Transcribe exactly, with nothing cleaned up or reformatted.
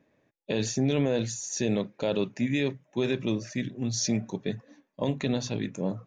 El síndrome del seno carotídeo puede producir un síncope, aunque no es habitual.